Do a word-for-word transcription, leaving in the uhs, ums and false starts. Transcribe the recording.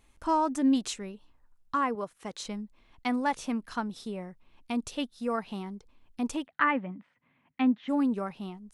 Call Dmitri. I will fetch him, and let him come here, and take your hand, and take Ivan's, and join your hands.